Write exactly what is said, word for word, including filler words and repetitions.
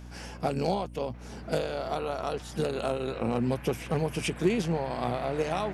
al nuoto, eh, al, al, al, al, moto, al motociclismo, alle auto.